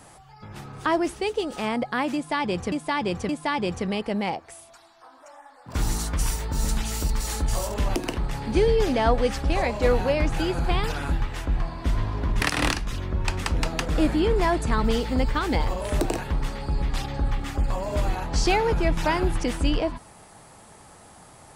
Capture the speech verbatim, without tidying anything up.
I was thinking and I decided to decided to decided to make a mix. Do you know which character wears these pants? If you know, tell me in the comments. Share with your friends to see if